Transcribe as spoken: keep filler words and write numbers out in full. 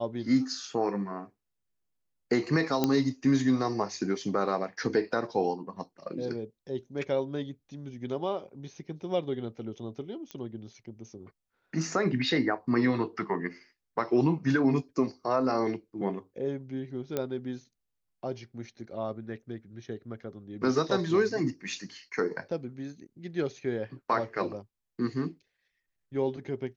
Abi İlk sorma. Ekmek almaya gittiğimiz günden bahsediyorsun beraber. Köpekler kovaladı hatta bizi. evet, ekmek almaya gittiğimiz gün ama bir sıkıntı vardı o gün, hatırlıyorsun. Hatırlıyor musun o günün sıkıntısını? Biz sanki bir şey yapmayı unuttuk o gün. Bak onu bile unuttum. Hala unuttum onu. En büyük mesele hani biz acıkmıştık, abinin ekmek bitmiş, ekmek alın diye Ve biz zaten biz o yüzden toplandık. gitmiştik köye. Tabii biz gidiyoruz köye Bakkala. bakkala. Hı hı. Yolda köpek